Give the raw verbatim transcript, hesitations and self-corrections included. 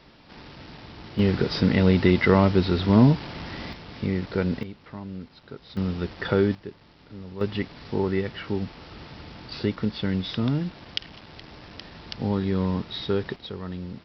Here we've got some L E D drivers as well. Here we've got an EEPROM that's got some of the code that and the logic for the actual sequencer inside. All your circuits are running